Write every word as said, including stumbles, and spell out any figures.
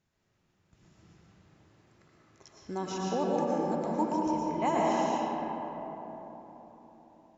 Наш отдых на Пхукете, пляж.